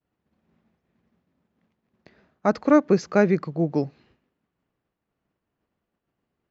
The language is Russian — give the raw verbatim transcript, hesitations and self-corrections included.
открой поисковик google